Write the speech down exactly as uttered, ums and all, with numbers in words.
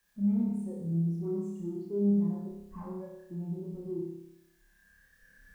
The man certainly was one strange thing endowed with the power of creating a belief.